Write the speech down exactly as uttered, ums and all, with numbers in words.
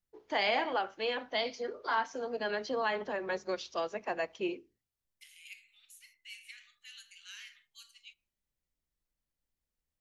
Nutella vem até de lá, se não me engano, a de lá, então é mais gostosa que a daqui. Com certeza. E a Nutella de lá é no pote de